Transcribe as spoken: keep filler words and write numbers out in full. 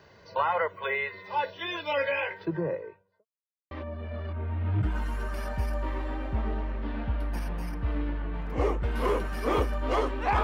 Louder, please. A cheeseburger! Today.